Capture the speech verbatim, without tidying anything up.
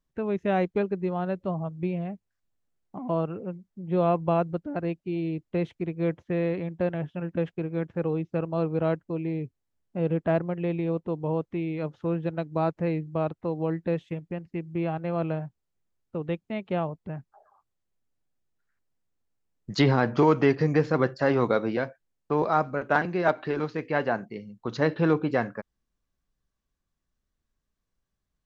तो वैसे आईपीएल के दीवाने तो हम भी हैं। और जो आप बात बता रहे कि टेस्ट क्रिकेट से, इंटरनेशनल टेस्ट क्रिकेट से रोहित शर्मा और विराट कोहली रिटायरमेंट ले लिए, हो तो बहुत ही अफसोसजनक बात है। इस बार तो वर्ल्ड टेस्ट चैंपियनशिप भी आने वाला है, तो देखते हैं क्या होता है। जी हाँ, जो देखेंगे सब अच्छा ही होगा भैया। तो आप बताएंगे, आप खेलों से क्या जानते हैं? कुछ है खेलों की जानकारी?